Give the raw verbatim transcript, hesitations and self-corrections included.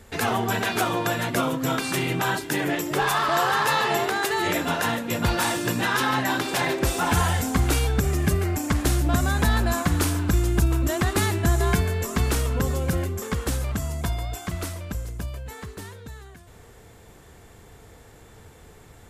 Go when I go, when I go, come see my spirit fly. Give my life, give my life tonight, I'm sacrificed. Mama, na, na, na, na, na, na.